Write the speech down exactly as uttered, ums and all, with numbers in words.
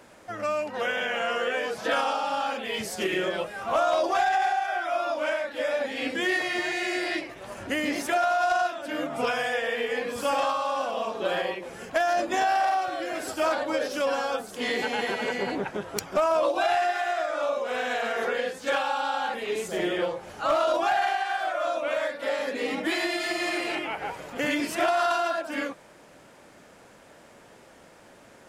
Oh, where is Johnny Steele? Oh, where, oh, where can he be? He's gone to play in Salt Lake, and now you're stuck with Cholowski. Oh, where, oh, where is Johnny Steele? Oh, where, oh, where can he be? He's gone to